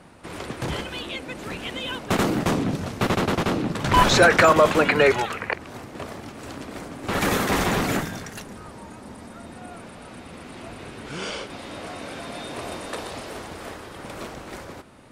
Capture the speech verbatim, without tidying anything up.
Enemy infantry in the open! SATCOM uplink enabled.